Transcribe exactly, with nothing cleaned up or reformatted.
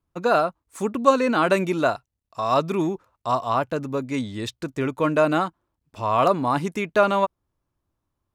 ಮಗಾ ಫುಟ್ಬಾಲ್ ಏನ್ ಆಡಂಗಿಲ್ಲಾ ಆದ್ರೂ ಆ ಆಟದ್ ಬಗ್ಗೆ ಎಷ್ಟ್ ತಿಳಕೊಂಡಾನ, ಭಾಳ ಮಾಹಿತಿ ಇಟ್ಟಾನವ.